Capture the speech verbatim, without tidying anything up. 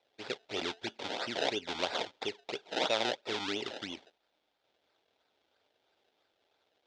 est le petit-fils de l'architecte Charles Aimé Rive.